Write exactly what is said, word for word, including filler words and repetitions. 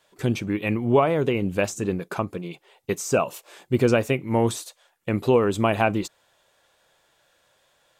contribute and why are they invested in the company itself? Because I think most employers might have these